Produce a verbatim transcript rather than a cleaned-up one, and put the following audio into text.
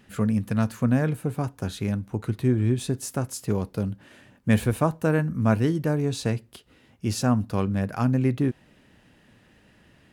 från internationell författarscen på Kulturhuset Stadsteatern med författaren Marie Darrieussecq i samtal med Anneli Du.